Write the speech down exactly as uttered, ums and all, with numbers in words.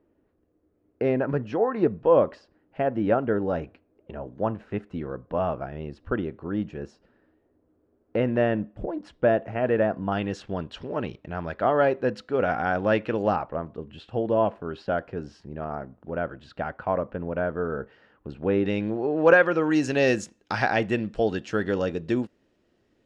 And a majority of books had the under like, you know, one fifty or above. I mean, it's pretty egregious. And then PointsBet had it at minus one twenty. And I'm like, all right, that's good. I, I like it a lot. But I'm, I'll just hold off for a sec because, you know, I, whatever, just got caught up in whatever or was waiting. Whatever the reason is, I, I didn't pull the trigger like a doof.